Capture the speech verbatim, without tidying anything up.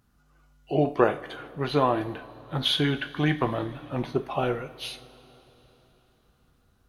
Albrecht resigned and sued Gleiberman and the pirates.